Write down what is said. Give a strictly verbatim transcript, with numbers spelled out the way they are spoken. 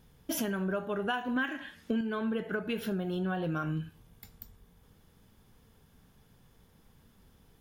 Se nombró por Dagmar, un nombre propio femenino alemán.